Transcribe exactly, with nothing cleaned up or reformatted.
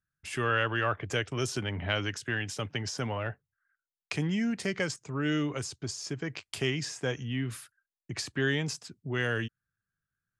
Sure, every architect listening has experienced something similar. Can you take us through a specific case that you've experienced where